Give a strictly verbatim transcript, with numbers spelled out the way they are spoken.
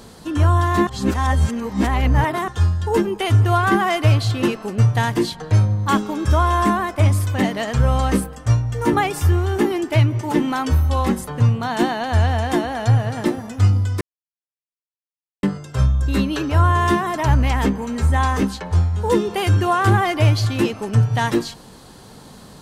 Azi nu mai măra, cum te doare și cum taci. Acum toate-s fără rost, nu mai suntem cum am fost, mă. Inimioara mea cum zaci, cum te doare și cum taci.